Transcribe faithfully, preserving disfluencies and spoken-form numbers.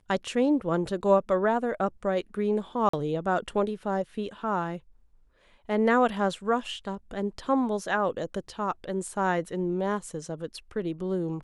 I trained one to go up a rather upright green holly about twenty-five feet high, and now it has rushed up and tumbles out at the top and sides in masses of its pretty bloom.